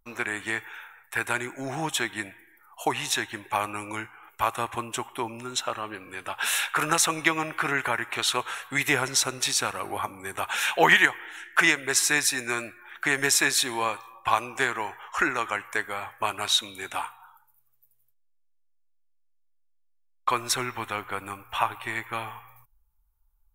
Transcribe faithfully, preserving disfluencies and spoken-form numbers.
사람들에게 대단히 우호적인, 호의적인 반응을 받아본 적도 없는 사람입니다. 그러나 성경은 그를 가리켜서 위대한 선지자라고 합니다. 오히려 그의 메시지는 그의 메시지와 반대로 흘러갈 때가 많았습니다. 건설보다가는 파괴가